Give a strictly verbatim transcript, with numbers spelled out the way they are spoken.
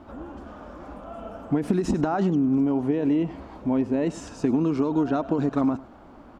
Uma infelicidade, no meu ver ali, Moisés, segundo jogo já por reclamar